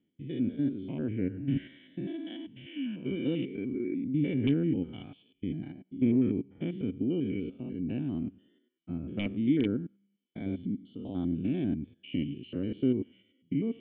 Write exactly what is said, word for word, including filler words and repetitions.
down uh, throughout the year as on land changes, right? So you